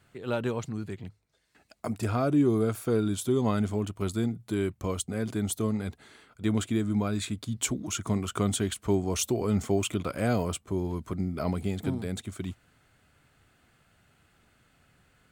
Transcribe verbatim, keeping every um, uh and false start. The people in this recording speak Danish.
Eller er det også en udvikling? Jamen, det har det jo i hvert fald et stykke af vejen i forhold til præsidentposten, alt den stund, at, og det er måske det, vi meget skal give to sekunders kontekst på, hvor stor en forskel der er også på, på den amerikanske og mm. den danske, fordi